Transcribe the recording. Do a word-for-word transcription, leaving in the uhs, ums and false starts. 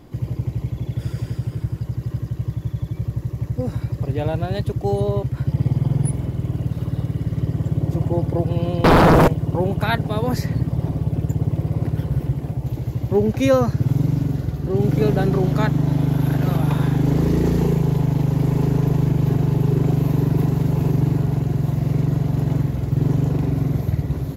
Uh, perjalanannya cukup cukup rung, rungkat Pak Bos, rungkil rungkil dan rungkat.